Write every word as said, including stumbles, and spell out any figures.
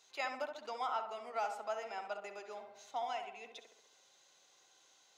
chamber 'ਚ ਦੋਵਾਂ ਆਗੂਆਂ ਨੂੰ ਰਾਜ ਸਭਾ ਦੇ ਮੈਂਬਰ ਦੇ ਵਜੋਂ ਸਹੁੰ ਹੈ ਜਿਹੜੀ ਉਹ